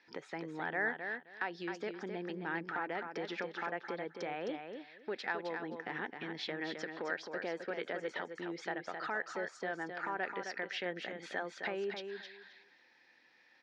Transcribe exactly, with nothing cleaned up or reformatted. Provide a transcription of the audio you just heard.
the same, the same letter. letter. I used I it used when naming my product, product Digital, digital Product, product in a Day, day which I will, I will link that, that in the show notes, of course, of course because, because what it does is help you set up a cart system and product descriptions and sales page.